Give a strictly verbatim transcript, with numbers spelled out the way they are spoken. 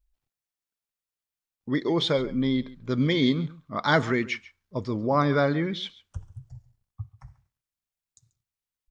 We also need the mean, or average, of the y values.